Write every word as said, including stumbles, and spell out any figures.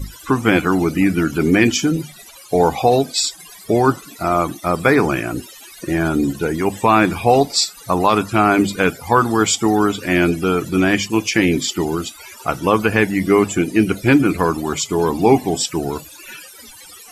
preventer with either Dimension or Holtz or uh, uh, Balan. And uh, you'll find Holtz a lot of times at hardware stores and the, the national chain stores. I'd love to have you go to an independent hardware store, a local store.